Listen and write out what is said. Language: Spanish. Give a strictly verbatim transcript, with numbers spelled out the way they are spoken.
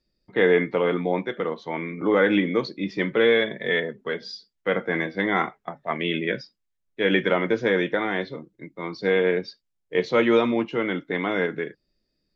que dentro del monte, pero son lugares lindos y siempre eh, pues pertenecen a, a familias que literalmente se dedican a eso. Entonces, eso ayuda mucho en el tema de, de